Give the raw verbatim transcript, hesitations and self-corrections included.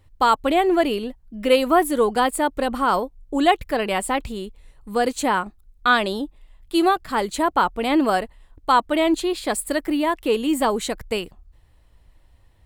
पापण्यांवरील Graves रोगाचा प्रभाव उलट करण्यासाठी वरच्या आणि किंवा खालच्या पापण्यांवर पापण्यांची शस्त्रक्रिया केली जाऊ शकते.